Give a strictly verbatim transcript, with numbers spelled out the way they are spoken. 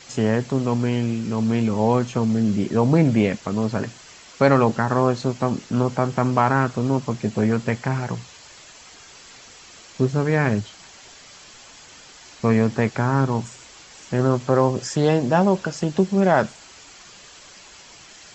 Cierto, un dos mil, dos mil ocho, dos mil diez, dos mil diez para no salir. Pero los carros esos tan- no están tan baratos, ¿no? Porque Toyota es caro. ¿Tú sabías eso? Toyota es caro. Bueno, pero si en dado que si tú fueras